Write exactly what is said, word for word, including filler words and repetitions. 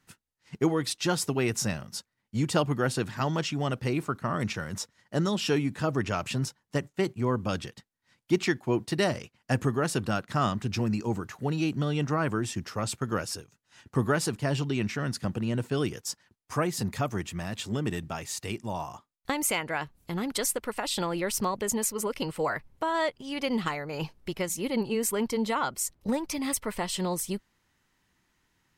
It works just the way it sounds. You tell Progressive how much you want to pay for car insurance, and they'll show you coverage options that fit your budget. Get your quote today at Progressive dot com to join the over twenty-eight million drivers who trust Progressive. Progressive Casualty Insurance Company and Affiliates. Price and coverage match limited by state law. I'm Sandra, and I'm just the professional your small business was looking for. But you didn't hire me because you didn't use LinkedIn Jobs. LinkedIn has professionals you